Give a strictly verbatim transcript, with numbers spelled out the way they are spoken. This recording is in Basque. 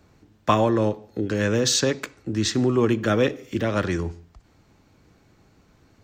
Paolo Guedesek disimulurik gabe iragarri du.